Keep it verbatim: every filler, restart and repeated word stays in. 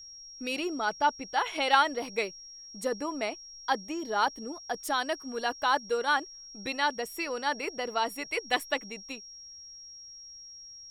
ਮੇਰੇ ਮਾਤਾ ਪਿਤਾ ਹੈਰਾਨ ਰਹਿ ਗਏ ਜਦੋਂ ਮੈਂ ਅੱਧੀ ਰਾਤ ਨੂੰ ਅਚਾਨਕ ਮੁਲਾਕਾਤ ਦੌਰਾਨ ਬਿਨਾਂ ਦੱਸੇ ਉਨ੍ਹਾਂ ਦੇ ਦਰਵਾਜ਼ੇ 'ਤੇ ਦਸਤਕ ਦਿੱਤੀ